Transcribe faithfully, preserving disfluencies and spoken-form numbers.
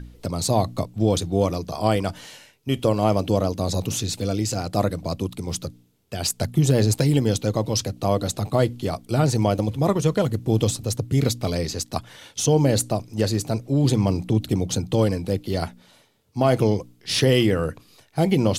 tämän saakka vuosi vuodelta aina. Nyt on aivan tuoreeltaan saatu siis vielä lisää tarkempaa tutkimusta tästä kyseisestä ilmiöstä, joka koskettaa oikeastaan kaikkia länsimaita, mutta Markus Jokelakin puhuu tuossa tästä pirstaleisesta somesta, ja siis tämän uusimman tutkimuksen toinen tekijä Michael Shyer, hänkin